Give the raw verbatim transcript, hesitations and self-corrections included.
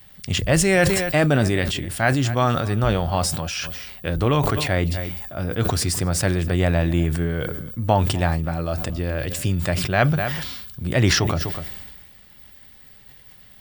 És ezért ebben az érettségi fázisban az egy nagyon hasznos dolog, hogyha egy ökoszisztéma szerződésben jelenlévő banki lányvállalat, egy, egy fintech lab, elég sokat